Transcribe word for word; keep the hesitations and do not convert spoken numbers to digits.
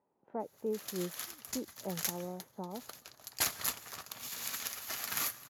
fried fish with sweet and sour sauce.